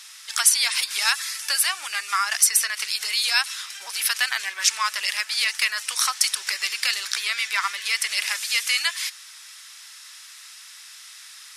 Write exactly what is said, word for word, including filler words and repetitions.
سياحية تزامنا مع رأس السنة الإدارية، مضيفة أن المجموعة الإرهابية كانت تخطط كذلك للقيام بعمليات إرهابية